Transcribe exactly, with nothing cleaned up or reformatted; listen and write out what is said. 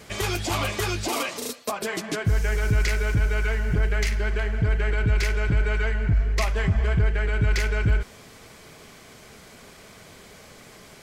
Give it to me, give it to me. Ba-ding, da da da da da da da da ding, da ding, da ding, da ding, da da da da da ding, ba-ding, da da da da da da da.